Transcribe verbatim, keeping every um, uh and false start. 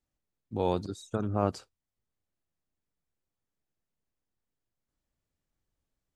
Boah, das ist schon hart.